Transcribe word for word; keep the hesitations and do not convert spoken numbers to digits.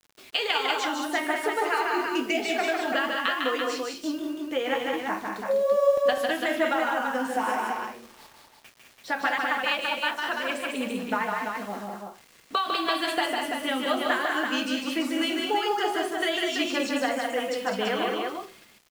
Ele é ótimo, seca super rápido e deixa o cabelo mudar a noite inteira. Dá super bem pra balada dançar. Chacoalha a cabeça, bate a cabeça e ele vai pra. Bom, meninas, eu espero que vocês tenham gostado do vídeo. Vocês usem muito essas três dicas de usar spray de cabelo.